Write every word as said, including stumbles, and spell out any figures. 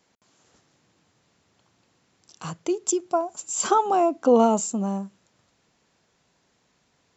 а ты типа самая классная